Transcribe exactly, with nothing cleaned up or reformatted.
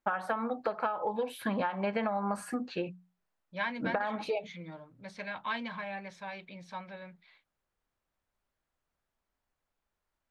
Dersen mutlaka olursun, yani neden olmasın ki? Yani ben de şöyle Bence düşünüyorum. Mesela aynı hayale sahip insanların